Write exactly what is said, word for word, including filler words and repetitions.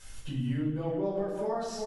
Do you know Wilberforce?